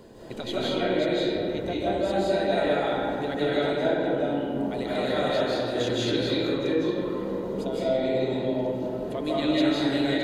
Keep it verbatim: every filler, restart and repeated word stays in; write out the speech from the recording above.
Esta zona está tan cerca de la, de la capital, alejada de la sociedad, familia no se